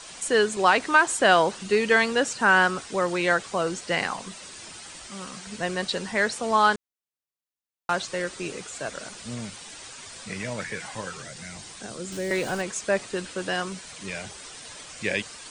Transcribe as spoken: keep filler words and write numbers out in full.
businesses like myself do during this time where we are closed down? Mm. They mentioned hair salon, massage therapy, et cetera. Mm. Yeah, y'all are hit hard right now. That was very unexpected for them. Yeah. Yeah.